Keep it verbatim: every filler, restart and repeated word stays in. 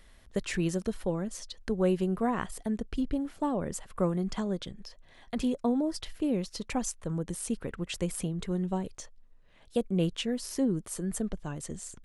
The trees of the forest, the waving grass, and the peeping flowers have grown intelligent, and he almost fears to trust them with the secret which they seem to invite. Yet nature soothes and sympathizes,